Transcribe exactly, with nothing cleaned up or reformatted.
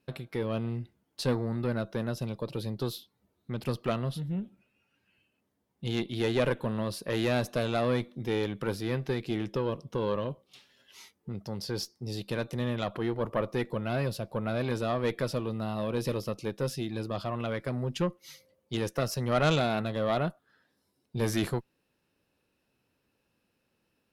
que quedó en segundo en Atenas en el cuatrocientos metros planos. Uh-huh. Y, y ella reconoce, ella está al lado de, del presidente de Kirill Todorov. Entonces ni siquiera tienen el apoyo por parte de CONADE. O sea, CONADE les daba becas a los nadadores y a los atletas y les bajaron la beca mucho. Y esta señora, la Ana Guevara, les dijo